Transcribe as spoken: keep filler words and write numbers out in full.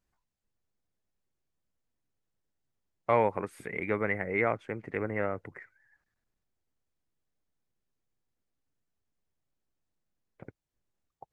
اه خلاص، اجابه نهائيه، عاصمه اليابان هي طوكيو.